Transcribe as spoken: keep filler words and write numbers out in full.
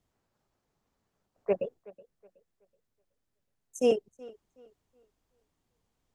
Ok. Sí,